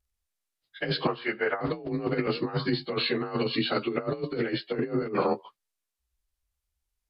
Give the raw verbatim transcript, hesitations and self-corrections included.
Es considerado uno de los más distorsionados y saturados de la historia del rock.